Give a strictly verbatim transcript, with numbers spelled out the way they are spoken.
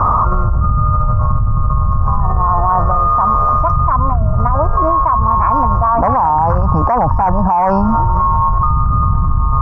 Sắp sông này nối với sông hồi nãy mình coi. Đúng rồi, thì có một sông thôi.